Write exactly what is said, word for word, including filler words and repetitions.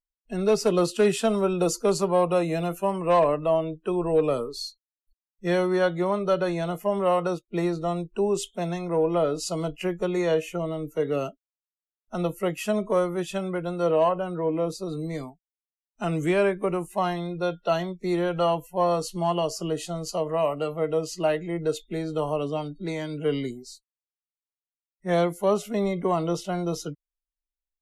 In this illustration, we'll discuss about a uniform rod on two rollers. Here we are given that a uniform rod is placed on two spinning rollers symmetrically as shown in figure, and the friction coefficient between the rod and rollers is mu, and we are able to find the time period of uh, small oscillations of rod if it is slightly displaced horizontally and released. Here first we need to understand the situation.